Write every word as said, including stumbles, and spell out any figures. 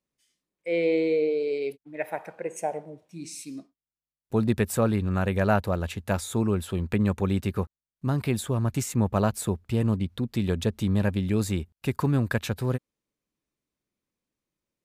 E me l'ha fatto apprezzare moltissimo. Poldi Pezzoli non ha regalato alla città solo il suo impegno politico, ma anche il suo amatissimo palazzo pieno di tutti gli oggetti meravigliosi che, come un cacciatore,